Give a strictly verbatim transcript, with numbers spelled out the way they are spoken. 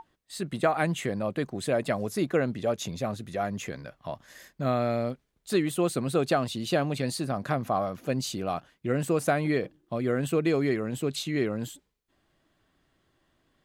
是比较安全的、哦，对股市来讲，我自己个人比较倾向是比较安全的。好、哦，那至于说什么时候降息，现在目前市场看法分歧了，有人说三月，哦，有人说六月，有人说七月，有人